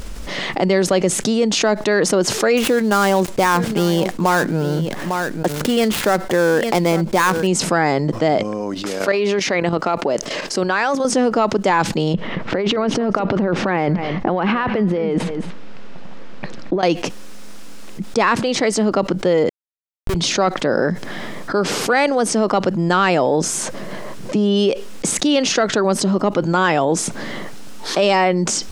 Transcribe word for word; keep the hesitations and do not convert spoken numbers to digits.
And there's like a ski instructor. So it's Frasier, Niles, Daphne, Niles, Martin, Martin, a ski instructor, ski and then Daphne's friend that oh, yeah. Frasier's trying to hook up with. So Niles wants to hook up with Daphne. Frasier wants to hook up with her friend. And what happens is, like, Daphne tries to hook up with the instructor. Her friend wants to hook up with Niles. The ski instructor wants to hook up with Niles. And